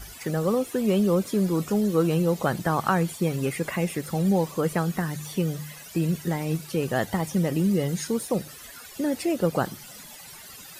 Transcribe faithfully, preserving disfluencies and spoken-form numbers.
使得俄罗斯原油进入中俄原油管道二线，也是开始从漠河向大庆临来这个大庆的林园输送。那这个管